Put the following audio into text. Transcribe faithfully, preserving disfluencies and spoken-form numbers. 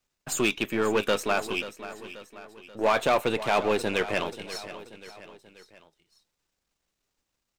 last week, if you were with us last week, watch out for the Cowboys and their penalties.